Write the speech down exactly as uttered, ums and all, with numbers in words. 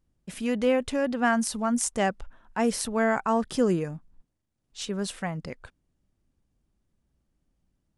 If you dare to advance one step, I swear I'll kill you." She was frantic.